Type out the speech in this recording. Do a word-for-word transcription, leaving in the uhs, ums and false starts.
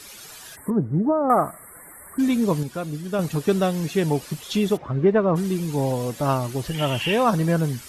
그러면 누가 흘린 겁니까? 민주당 접견 당시에 뭐 구치소 관계자가 흘린 거다고 생각하세요? 아니면은